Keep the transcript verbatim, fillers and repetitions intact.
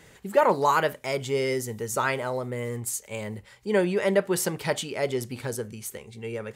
you've got a lot of edges and design elements, and, you know, you end up with some catchy edges because of these things. You know, you have a